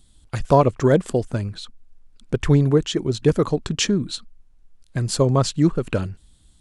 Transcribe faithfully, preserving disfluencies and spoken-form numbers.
I thought of dreadful things, between which it was difficult to choose, and so must you have done.